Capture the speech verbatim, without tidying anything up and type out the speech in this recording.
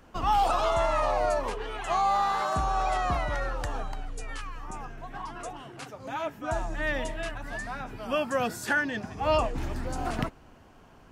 Oh! Oh! That's a mad foul. Hey, that's a mad foul. Lil bro's turning up.